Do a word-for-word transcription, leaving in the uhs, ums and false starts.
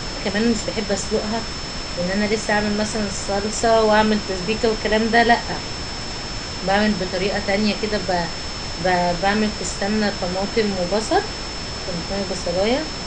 كمان مش بحب اسلقها ان انا لسه اعمل مثلا الصلصه واعمل تسبيكه والكلام ده، لا بعمل بطريقه تانية كده. ب... ب... بعمل في السمنه طماطم وبصل، طماطم بصلايه